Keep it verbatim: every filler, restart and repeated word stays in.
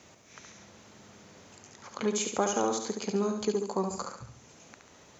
включи пожалуйста кино кинг конг